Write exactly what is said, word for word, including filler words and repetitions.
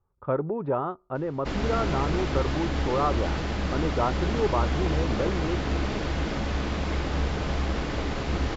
ખરબૂજાં અને મથુરા નાનું તરબૂચ છોડાવ્યા અને ગાંઠડીઓ બાંધીને લઈને